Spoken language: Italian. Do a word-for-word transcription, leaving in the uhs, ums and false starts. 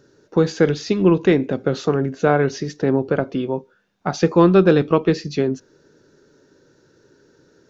Può essere il singolo utente a personalizzare il sistema operativo, a seconda delle proprie esigenze.